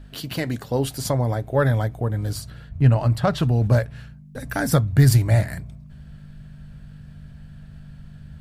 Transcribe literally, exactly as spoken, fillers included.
he can't be close to someone like Gordon. Like Gordon is, you know, untouchable, but that guy's a busy man.